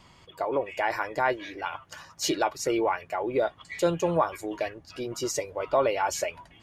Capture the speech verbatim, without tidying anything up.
九龍界限街以南設立四環九約，將中環附近建設成維多利亞城。